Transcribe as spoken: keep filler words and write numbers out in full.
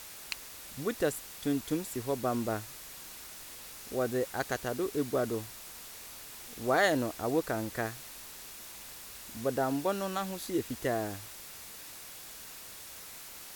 Butas tuntum si hɔ bamba. Wɔdze akatado egua do. Wɔayɛ no awokanka. Bɔdambɔ no n'ahosu yɛ fitaa.